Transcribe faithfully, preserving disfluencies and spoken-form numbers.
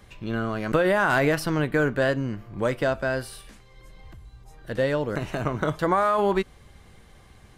You know, like I'm, but yeah, I guess I'm gonna go to bed and wake up as a day older. I don't know. Tomorrow will be